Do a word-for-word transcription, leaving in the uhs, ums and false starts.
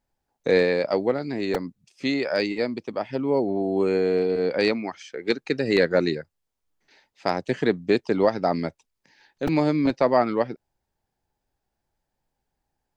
آه، اولا هي في ايام بتبقى حلوه وايام وحشه، غير كده هي غاليه، فهتخرب بيت الواحد عامه. المهم طبعا الواحد